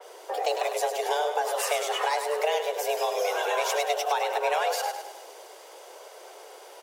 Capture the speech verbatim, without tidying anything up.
que tem previsão de rampas, ou seja, traz um grande desenvolvimento. O investimento é de quarenta milhões.